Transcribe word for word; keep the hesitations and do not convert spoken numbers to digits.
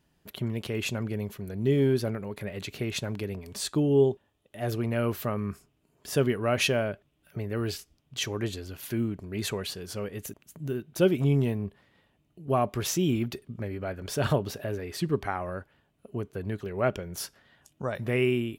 communication I'm getting from the news. I don't know what kind of education I'm getting in school. As we know from Soviet Russia, I mean, there was shortages of food and resources. So it's the Soviet Union, while perceived maybe by themselves as a superpower with the nuclear weapons, right? They